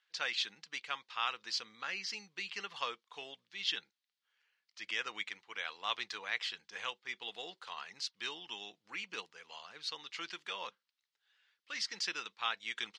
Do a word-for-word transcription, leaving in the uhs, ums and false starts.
To become part of this amazing beacon of hope called Vision. Together we can put our love into action to help people of all kinds build or rebuild their lives on the truth of God. Please consider the part you can